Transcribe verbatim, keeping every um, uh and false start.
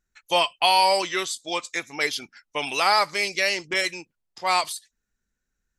for all your sports information, from live in-game betting, props,